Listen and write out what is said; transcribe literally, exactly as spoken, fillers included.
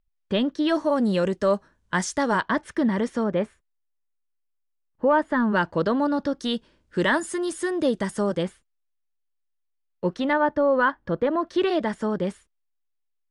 天気予報によると、明日は暑くなるそうです。ホアさんは子供の時、フランスに住んでいたそうです。沖縄島はとてもきれいだそうです。